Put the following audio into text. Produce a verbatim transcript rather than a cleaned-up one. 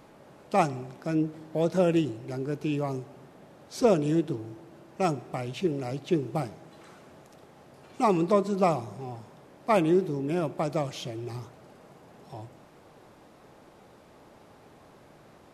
但跟伯特利两个地方设牛犊，让百姓来敬拜。那我们都知道哦，拜牛犊没有拜到神啊，哦，